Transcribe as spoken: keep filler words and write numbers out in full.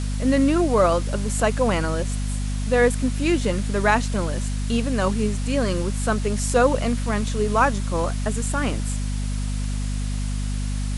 In the new world of the psychoanalysts, there is confusion for the rationalist, even though he is dealing with something so inferentially logical as a science.